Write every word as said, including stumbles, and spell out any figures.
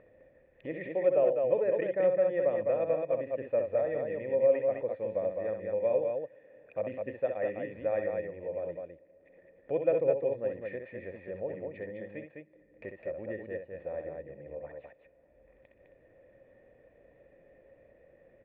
Ježiš povedal, nové prikázanie vám dávam, aby ste sa vzájomne milovali, ako som vás ja miloval, aby ste sa aj vy vzájomne milovali. Podľa toho poznajú všetci, že ste moji učeníci, keď sa budete vzájomne milovať.